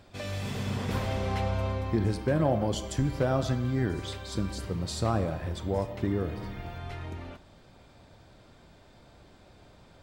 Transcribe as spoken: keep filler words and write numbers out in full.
It has been almost two thousand years since the Messiah has walked the earth.